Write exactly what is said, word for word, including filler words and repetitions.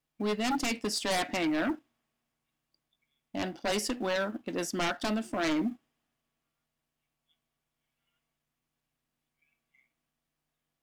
We then take the strap hanger and place it where it is marked on the frame.